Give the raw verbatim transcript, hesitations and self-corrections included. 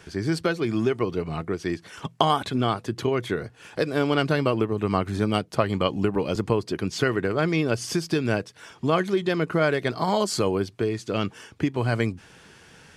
especially liberal democracies, ought not to torture. And, and when I'm talking about liberal democracy, I'm not talking about liberal as opposed to conservative. I mean a system that's largely democratic and also is based on people having